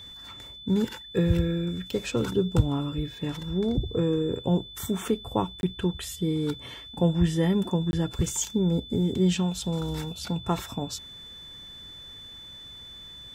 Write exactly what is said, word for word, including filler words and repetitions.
Mais euh, quelque chose de bon arrive vers vous. Euh, on vous fait croire plutôt que c'est qu'on vous aime, qu'on vous apprécie, mais les gens sont, sont pas francs.